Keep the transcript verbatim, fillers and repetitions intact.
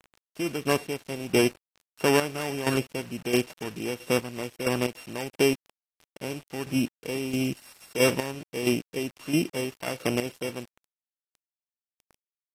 Q does not have any date, so right now we only have the dates for the S seven, A seven X Note eight, and for the A seven, A three, A five, and A seven.